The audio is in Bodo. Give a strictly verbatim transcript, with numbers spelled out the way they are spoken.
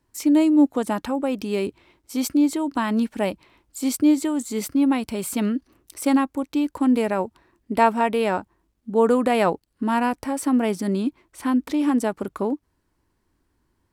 बांसिनै मुंख'जाथाव बायदियै, जिस्निजौ बानिफ्राय जिस्निजौ जिस्नि मायथाइसिम सेनापति खन्डेराव दाभाडेआ बड़ौदायाव माराठा साम्रायजोनि सान्थ्रि हानजाफोरखौ